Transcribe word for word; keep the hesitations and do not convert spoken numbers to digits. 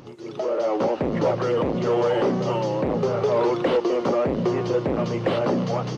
What I want to drop it on your ass on. Hold up and like, get the tummy gun.